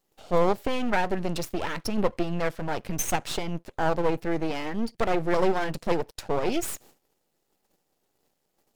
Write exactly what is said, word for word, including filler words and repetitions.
whole thing rather than just the acting, but being there from like conception all the way through the end. But I really wanted to play with toys.